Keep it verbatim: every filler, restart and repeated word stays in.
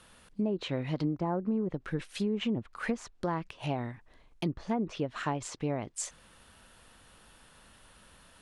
Nature had endowed me with a profusion of crisp black hair and plenty of high spirits.